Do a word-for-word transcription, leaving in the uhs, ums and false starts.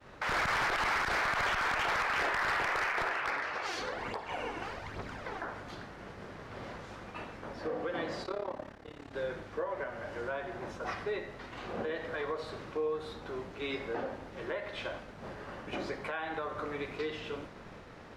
So when I saw in the program arriving in Saint-Tropez that I was supposed to give a lecture, which is a kind of communication